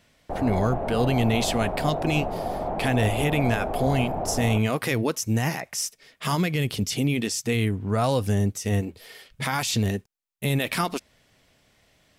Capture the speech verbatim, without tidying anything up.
entrepreneur, building a nationwide company, kind of hitting that point saying, okay, what's next? How am I going to continue to stay relevant and passionate and accomplish